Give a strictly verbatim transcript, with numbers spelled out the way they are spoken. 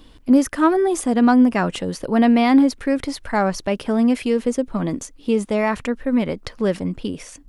It is commonly said among the gauchos that when a man has proved his prowess by killing a few of his opponents, he is thereafter permitted to live in peace.